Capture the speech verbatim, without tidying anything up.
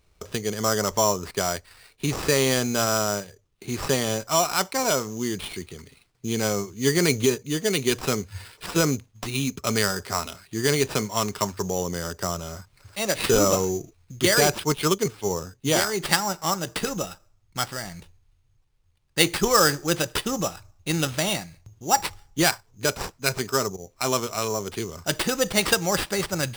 thinking, am I going to follow this guy? He's saying, uh, he's saying, oh, I've got a weird streak in me. You know, you're going to get, you're going to get some, some deep Americana. You're going to get some uncomfortable Americana. And a tuba. So Gary, that's what you're looking for. Yeah. Gary Talent on the tuba, my friend. They tour with a tuba in the van. What? Yeah, that's that's incredible. I love it. I love a tuba. A tuba takes up more space than a